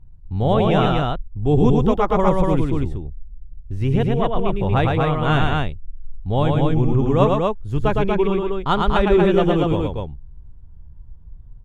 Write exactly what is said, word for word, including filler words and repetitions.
মই ইয়াত বহুত টকা খৰচ কৰিছো। যিহেতু আপুনি সহায় কৰা নাই, মই মোৰ বন্ধুবোৰক জোতা কিনিবলৈ আন ঠাইলৈ যাব কম।